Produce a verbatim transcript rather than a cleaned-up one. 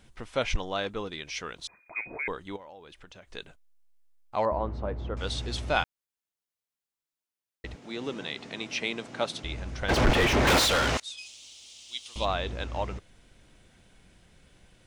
professional liability insurance, where you are always protected. Our on-site service is fast. We eliminate any chain of custody and transportation concerns. We provide an audit